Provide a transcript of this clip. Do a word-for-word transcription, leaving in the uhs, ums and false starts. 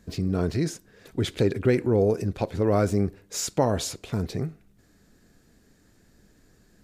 nineteen nineties, which played a great role in popularising sparse planting.